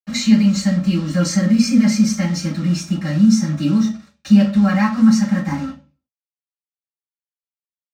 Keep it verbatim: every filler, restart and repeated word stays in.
Secció d'incentius del Servici d'Assistència Turística i Incentius, qui actuarà com a secretari.